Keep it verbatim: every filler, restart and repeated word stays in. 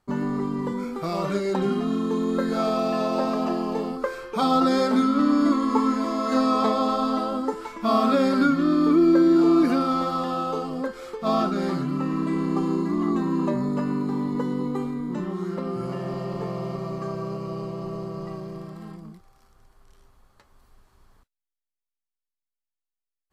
Hallelujah, hallelujah, hallelujah, hallelujah.